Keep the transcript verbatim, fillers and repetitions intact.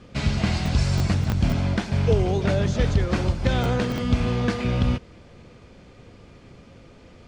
All the shit you've done.